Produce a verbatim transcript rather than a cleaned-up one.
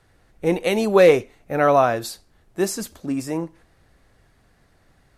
in any way in our lives, this is pleasing